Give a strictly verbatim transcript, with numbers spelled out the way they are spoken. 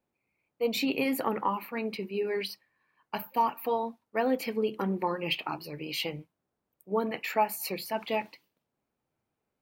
than she is on offering to viewers a thoughtful, relatively unvarnished observation, one that trusts her subject